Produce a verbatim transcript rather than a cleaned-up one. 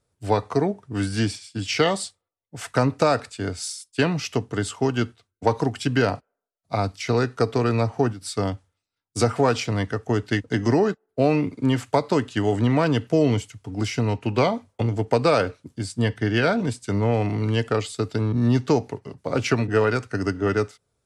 вокруг, здесь и сейчас, в контакте с тем, что происходит вокруг тебя. А человек, который находится захваченный какой-то игрой, он не в потоке, его внимание полностью поглощено туда, он выпадает из некой реальности, но мне кажется, это не то, о чем говорят, когда говорят